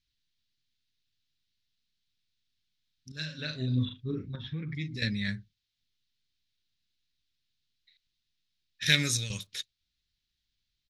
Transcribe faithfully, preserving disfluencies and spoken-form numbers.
لا لا، ومشهور مشهور جدا يعني. خامس غلط.